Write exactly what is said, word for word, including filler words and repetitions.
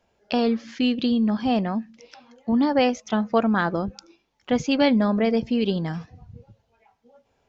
El fibrinógeno, una vez transformado, recibe el nombre de fibrina.